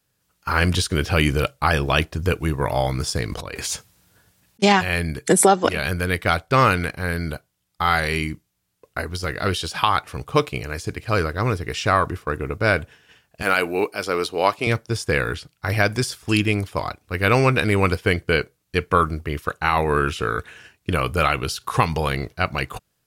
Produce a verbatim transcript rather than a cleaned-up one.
I'm just going to tell you that I liked that we were all in the same place. Yeah. And it's lovely. Yeah. And then it got done, and I, I was like, I was just hot from cooking. And I said to Kelly, like, I want to take a shower before I go to bed. And I, as I was walking up the stairs, I had this fleeting thought. Like, I don't want anyone to think that it burdened me for hours, or, you know, that I was crumbling at my core.